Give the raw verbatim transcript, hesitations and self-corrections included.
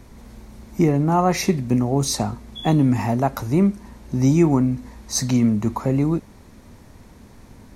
Yerna Racid Benɣusa, anemhal aqdim, d yiwen seg yimdukal-iw